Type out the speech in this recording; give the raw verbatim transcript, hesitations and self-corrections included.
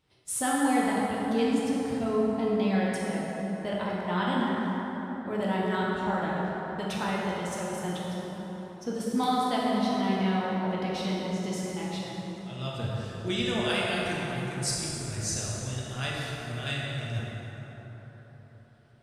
Somewhere that begins to code a narrative that I'm not enough or that I'm not part of, the tribe that is so essential to me. So the smallest definition I know of addiction is disconnection. I love that. Well, you know, I, I, can, I can speak for myself. When, I, when I'm in a